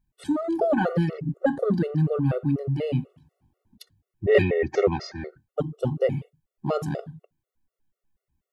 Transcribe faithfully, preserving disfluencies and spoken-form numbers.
킹고라는 플랫폼도 있는 걸로 알고 있는데 네, 들어봤어요. 맞죠? 네, 맞아요.